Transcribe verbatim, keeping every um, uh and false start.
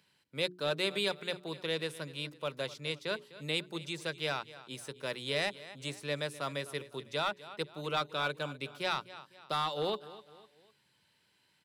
में कदें भी अपने पुत्तरे दे संगीत प्रदर्शनी च नेईं पुज्जी सकेआ, इस करियै जिसलै में समें सिर पुज्जा ते पूरा कार्यक्रम दिक्खेआ तां ओह्